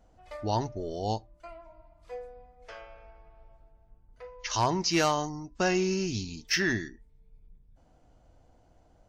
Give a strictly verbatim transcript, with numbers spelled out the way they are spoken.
王勃。长江悲已滞，